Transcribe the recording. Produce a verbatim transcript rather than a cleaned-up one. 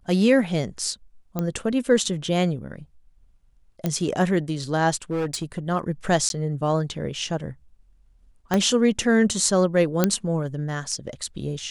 A year hence, on the twenty-first of January, as he uttered these last words, he could not repress an involuntary shudder, I shall return to celebrate once more the Mass of Expiation.